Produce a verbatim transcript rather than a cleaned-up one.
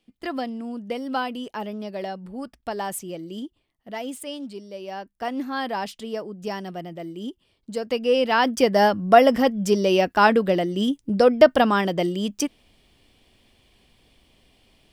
ಚಿತ್ರವನ್ನು ದೆಲ್ವಾಡಿ ಅರಣ್ಯಗಳ ಭೂತ್ ಪಲಾಸಿಯಲ್ಲಿ, ರೈಸೇನ್ ಜಿಲ್ಲೆಯ ಕನ್ಹಾ ರಾಷ್ಟ್ರೀಯ ಉದ್ಯಾನವನದಲ್ಲಿ, ಜೊತೆಗೆ ರಾಜ್ಯದ ಬಳಘತ್ ಜಿಲ್ಲೆಯ ಕಾಡುಗಳಲ್ಲಿ ದೊಡ್ಡ ಪ್ರಮಾಣದಲ್ಲಿ ಚಿತ್ರೀಕರಿಸಲಾಗಿದೆ.